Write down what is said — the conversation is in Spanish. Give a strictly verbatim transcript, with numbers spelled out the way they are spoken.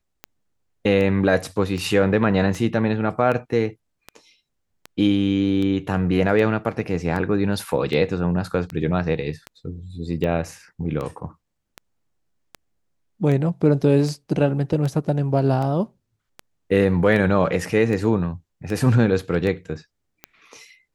Em, la exposición de mañana en sí también es una parte. Y también había una parte que decía algo de unos folletos o unas cosas, pero yo no voy a hacer eso. Eso, eso sí ya es muy loco. Bueno, pero entonces realmente no está tan embalado. Em, bueno, no, es que ese es uno. Ese es uno de los proyectos.